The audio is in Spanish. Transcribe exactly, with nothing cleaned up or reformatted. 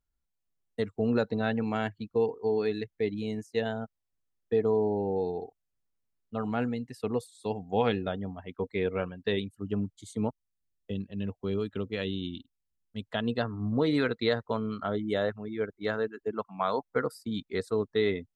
el jungla tenga daño mágico o el experiencia, pero normalmente solo sos vos el daño mágico que realmente influye muchísimo en, en el juego y creo que hay mecánicas muy divertidas con habilidades muy divertidas de, de los magos, pero sí, eso te